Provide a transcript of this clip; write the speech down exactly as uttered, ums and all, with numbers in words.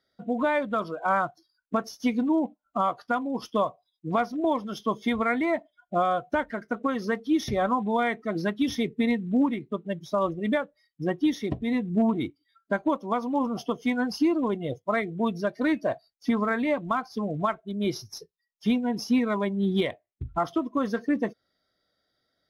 пугаю даже, а подстегну а, к тому, что возможно, что в феврале, а, так как такое затишье, оно бывает как затишье перед бурей, кто-то написал из ребят, затишье перед бурей. Так вот, возможно, что финансирование в проект будет закрыто в феврале, максимум в марте месяце. Финансирование. А что такое закрыто?